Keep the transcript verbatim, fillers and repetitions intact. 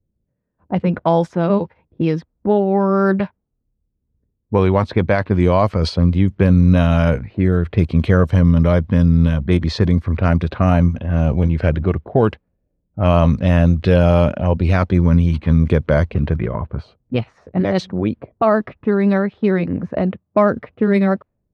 I think also he is bored. Well, he wants to get back to the office, and you've been uh, here taking care of him, and I've been uh, babysitting from time to time uh, when you've had to go to court. Um, and uh, I'll be happy when he can get back into the office. Yes. And next week. Bark during our hearings and bark during our